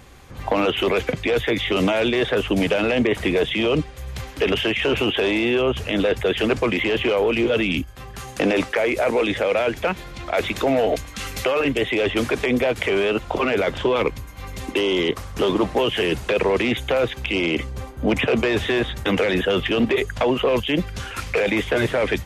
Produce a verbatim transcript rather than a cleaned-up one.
con las, sus respectivas seccionales asumirán la investigación de los hechos sucedidos en la estación de policía de Ciudad Bolívar y en el C A I Arbolizadora Alta, así como toda la investigación que tenga que ver con el actuar de los grupos eh, terroristas que muchas veces en realización de outsourcing realizan esa afectación.